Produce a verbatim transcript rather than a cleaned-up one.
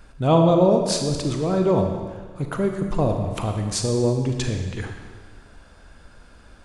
Now, my lords, let us ride on. I crave your pardon for having so long detained you.